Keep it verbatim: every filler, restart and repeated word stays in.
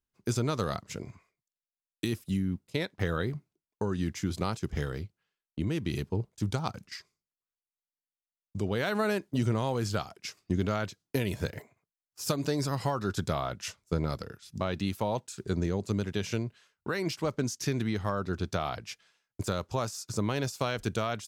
is another option. If you can't parry, or you choose not to parry, you may be able to dodge. The way I run it, you can always dodge. You can dodge anything. Some things are harder to dodge than others. By default, in the Ultimate Edition, ranged weapons tend to be harder to dodge. It's a plus, it's a minus five to dodge